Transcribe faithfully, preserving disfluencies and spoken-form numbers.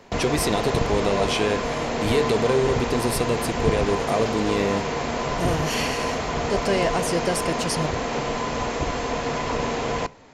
Čo by si na toto povedala, že je dobré urobiť ten zasadací poriadok, alebo nie? Toto je asi otázka, čo som